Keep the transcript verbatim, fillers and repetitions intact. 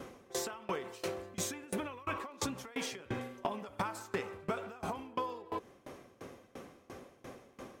sandwich. You see, there's been a lot of concentration on the pasty, but the humble